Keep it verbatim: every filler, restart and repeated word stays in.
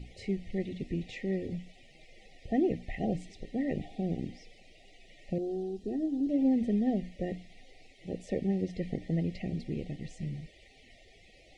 Too pretty to be true. Plenty of palaces, but where are the homes? Oh, there were little ones enough, but that certainly was different from any towns we had ever seen.